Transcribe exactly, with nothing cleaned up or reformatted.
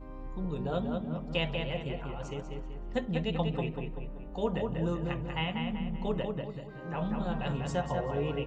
của người lớn, cha mẹ thì họ sẽ thích những cái công việc cố định, lương hàng tháng cố định, đóng bảo hiểm xã hội